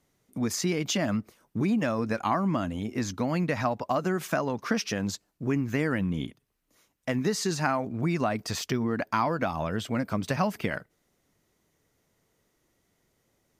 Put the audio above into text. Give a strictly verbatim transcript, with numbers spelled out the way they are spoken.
With C H M, we know that our money is going to help other fellow Christians when they're in need. And this is how we like to steward our dollars when it comes to healthcare.